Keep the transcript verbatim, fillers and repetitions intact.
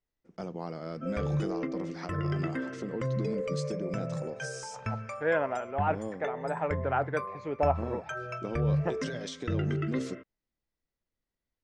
قلبوا على دماغه كده على طرف الحلبة. انا حرفيا قلت دومينيك ميستيريو مات خلاص. حرفيا انا لو عارف اه كان عمال يحرك دراعاته كده تحسه بيطلع في اه الروح. ده هو اترعش كده وبيتنفض.